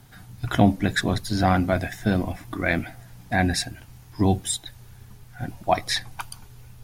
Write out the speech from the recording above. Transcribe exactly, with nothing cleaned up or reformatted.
The complex was designed by the firm of Graham, Anderson, Probst and White.